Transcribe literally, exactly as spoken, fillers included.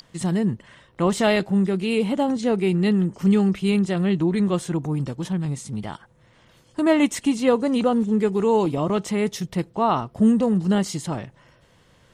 지사는 러시아의 공격이 해당 지역에 있는 군용 비행장을 노린 것으로 보인다고 설명했습니다. 흐멜리츠키 지역은 이번 공격으로 여러 채의 주택과 공동문화시설,